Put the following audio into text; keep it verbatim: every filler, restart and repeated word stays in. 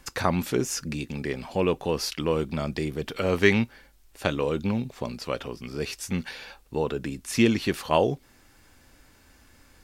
Kampfes gegen den Holocaust-Leugner David Irving, Verleugnung von zweitausendsechzehn, wurde die zierliche Frau